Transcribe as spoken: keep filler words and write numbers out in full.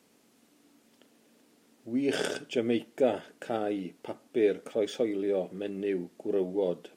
Wych Jamaica, cau, papur, croeshoelio, menyw, gwrywod.